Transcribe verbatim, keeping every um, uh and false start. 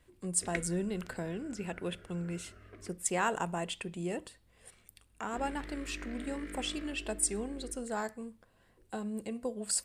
und zwei Söhnen in Köln. Sie hat ursprünglich Sozialarbeit studiert, aber nach dem Studium verschiedene Stationen sozusagen ähm, in Berufs